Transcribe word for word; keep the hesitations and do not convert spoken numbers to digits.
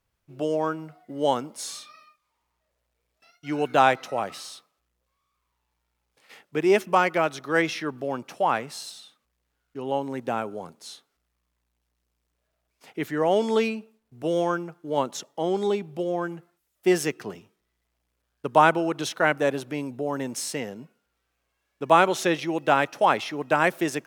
born once, you will die twice. But if by God's grace you're born twice, you'll only die once. If you're only born once, only born physically, the Bible would describe that as being born in sin. The Bible says you will die twice. You will die physically.